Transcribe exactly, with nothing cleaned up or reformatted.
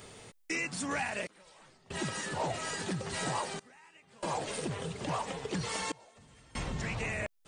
It's radical. Radical. Drink it.